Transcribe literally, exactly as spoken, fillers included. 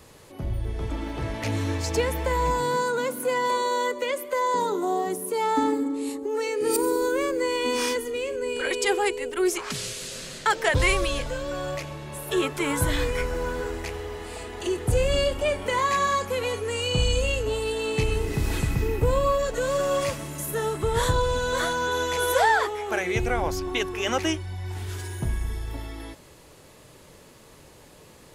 Що сталося, те сталося, минуле не змінити. Прощавайте, друзі. Академія. І ти, Зак. І тільки так віднині буду з собою. Зак! Привіт, Роуз. Підкинути?